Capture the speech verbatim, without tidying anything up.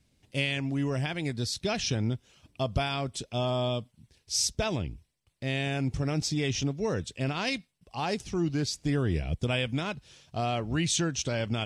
and we were having a discussion about uh, spelling and pronunciation of words. And I I threw this theory out that I have not uh, researched, I have not